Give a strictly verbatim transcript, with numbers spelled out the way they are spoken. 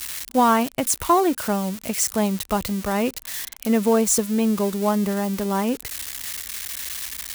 "Why, it's Polychrome!" exclaimed Button-Bright, in a voice of mingled wonder and delight.